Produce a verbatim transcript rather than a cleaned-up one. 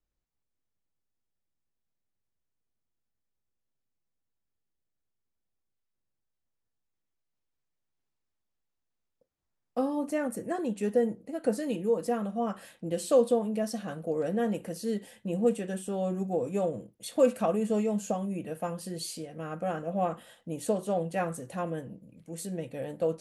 哦，这样子，那你觉得那可是你如果这样的话，你的受众应该是韩国人，那你可是你会觉得说，如果用会考虑说用双语的方式写吗？不然的话，你受众这样子，他们不是每个人都